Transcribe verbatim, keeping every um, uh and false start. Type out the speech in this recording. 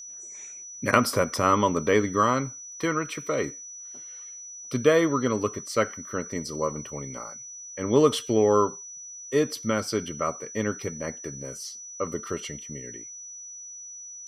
Now it's that time on the Daily Grind to enrich your faith. Today we're going to look at Second Corinthians eleven twenty-nine, and we'll explore its message about the interconnectedness of the Christian community.